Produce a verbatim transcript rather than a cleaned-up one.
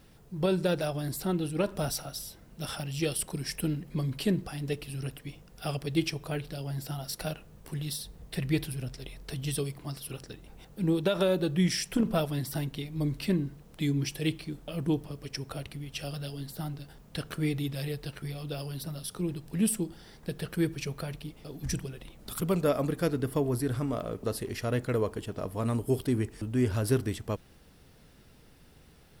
بل دا د افغانستان د ضرورت په اساس د خارجي عسکرو شتون ممکن پاینده کې ضرورت وي. هغه په دې چوکاټ کې د افغانستان عسکر، پولیس، تربیه ته ضرورت لري، تجهیز او اکمال ته ضرورت لري. نو دغه د دوی شتون په افغانستان کې ممکن د یو مشترک اډو په چوکاټ کې وي چې هغه د افغانستان د تقویه د ادارې تقویه او د افغانستان د عسکرو د پولیسو د تقویه په چوکاټ کې وجود ولري. تقریبا د امریکا د دفاع وزیر هم داسې اشاره کړې وه چې د افغانان غوښتي وي دوی حاضر دي چې په